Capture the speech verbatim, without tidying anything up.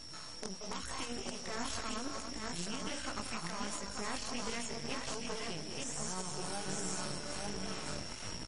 Verwachting in kaas aan, nederige Afrikaanse persliederen en opbekend is.